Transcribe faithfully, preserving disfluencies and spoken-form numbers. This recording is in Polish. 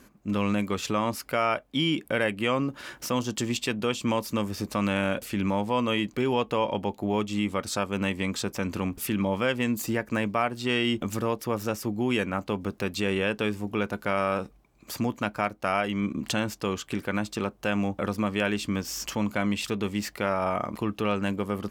Dolnego Śląska i region są rzeczywiście dość mocno wysycone filmowo, no i było to obok Łodzi i Warszawy największe centrum filmowe, więc jak najbardziej Wrocław zasługuje na to, by te dzieje, to jest w ogóle taka smutna karta i często już kilkanaście lat temu rozmawialiśmy z członkami środowiska kulturalnego we Wrocławiu